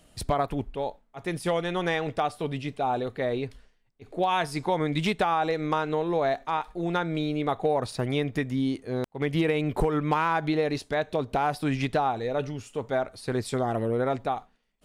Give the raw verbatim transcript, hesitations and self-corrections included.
spara tutto. Attenzione, non è un tasto digitale, ok? È quasi come un digitale, ma non lo è. Ha una minima corsa, niente di, eh, come dire, incolmabile rispetto al tasto digitale. Era giusto per selezionarvelo. In realtà